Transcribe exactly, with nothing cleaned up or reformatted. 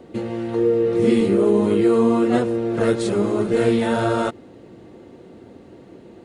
धियो यो न प्रचोदयात्।